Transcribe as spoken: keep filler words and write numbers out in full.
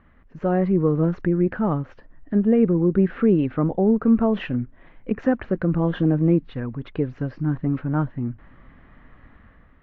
Society will thus be recast, and labor will be free from all compulsion, except the compulsion of nature, which gives us nothing for nothing.